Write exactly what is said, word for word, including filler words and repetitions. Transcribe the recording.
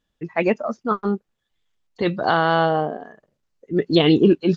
الحاجات اصلا تبقى، يعني ال-